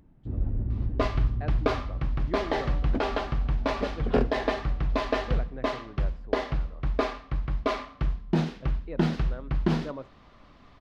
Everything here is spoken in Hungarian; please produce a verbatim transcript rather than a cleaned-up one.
Ezt mondtam. Jó urat! Kedves urat! Kérlek, ne kerüld el szolgának. Ez érdekes, nem? Nem az...